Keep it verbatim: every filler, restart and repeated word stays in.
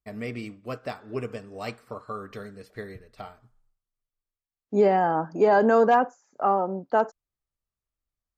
and maybe what that would have been like for her during this period of time. Yeah, yeah, no, that's um, that's